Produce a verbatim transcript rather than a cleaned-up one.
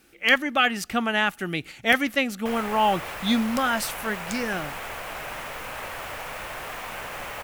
Everybody's coming after me. Everything's going wrong. You must forgive.